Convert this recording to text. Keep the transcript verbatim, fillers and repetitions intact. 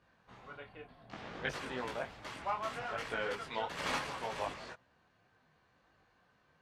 Where the kid? S P D on left. That's a small, small box.